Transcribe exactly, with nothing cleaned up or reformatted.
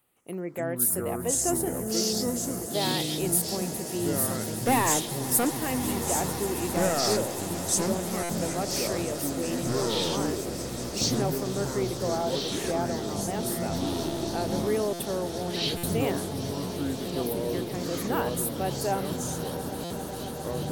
in regards to that. But it doesn't mean that it's going to be something bad. Sometimes you gotta do what you gotta do. You don't have the luxury of waiting on one, you know, for Mercury to go out of the shadow and all that stuff. Uh, the realtor won't understand. You know, you're kind of nuts. But um,